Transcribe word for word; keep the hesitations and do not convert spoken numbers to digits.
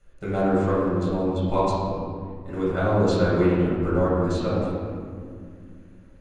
The matter from him as long as possible, and with Alice I waited on Bernard myself.